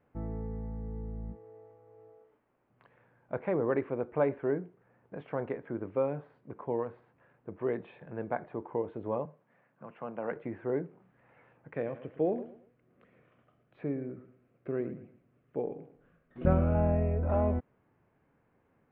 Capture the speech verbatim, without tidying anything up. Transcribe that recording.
Okay, we're ready for the playthrough. Let's try and get through the verse, the chorus, the bridge, and then back to a chorus as well. I'll try and direct you through. Okay, after four, two, three, four. Light of